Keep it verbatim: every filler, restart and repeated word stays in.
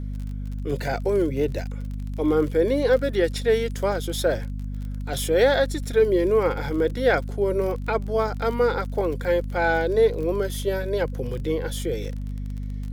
nka onwie da. Ɔmampanin abediakyerɛ yi toaa so sɛ, asɔeɛ atitire mmienu a Ahmadiyya kuo no aboa ama akɔ nkan paa ne nwomasua ne apɔmuden asoɛeɛ.